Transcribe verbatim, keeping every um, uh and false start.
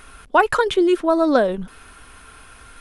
Why can't you live well alone?